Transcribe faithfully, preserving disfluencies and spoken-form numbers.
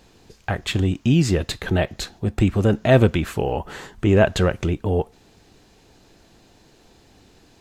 actually easier to connect with people than ever before, be that directly or